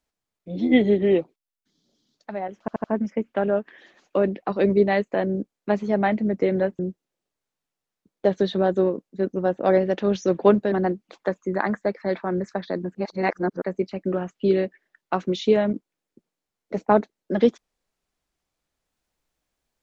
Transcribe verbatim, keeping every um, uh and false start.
Yeah. Aber ja, das freut mich richtig dolle. Und auch irgendwie nice dann, was ich ja meinte mit dem, dass, dass du schon mal so, so was organisatorisch, so Grundbild, man dann, dass diese Angst wegfällt vor einem Missverständnis, dass sie checken, du hast viel auf dem Schirm. Das baut eine richtig